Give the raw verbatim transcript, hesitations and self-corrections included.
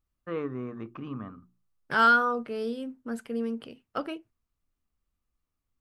De, de, de crimen. Ah, ok, más crimen que. Ok.